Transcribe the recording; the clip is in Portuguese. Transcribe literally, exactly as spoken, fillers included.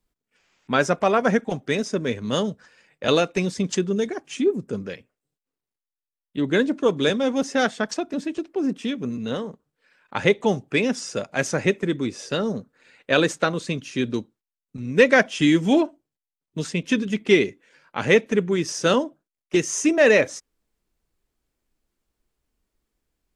Mas a palavra recompensa, meu irmão, ela tem um sentido negativo também. E o grande problema é você achar que só tem um sentido positivo. Não. A recompensa, essa retribuição, ela está no sentido negativo, no sentido de que a retribuição que se merece.